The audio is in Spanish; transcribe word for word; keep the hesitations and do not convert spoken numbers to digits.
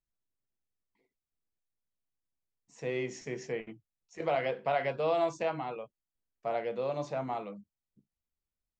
Sí, sí, sí. Sí, para que, para que todo no sea malo. Para que todo no sea malo.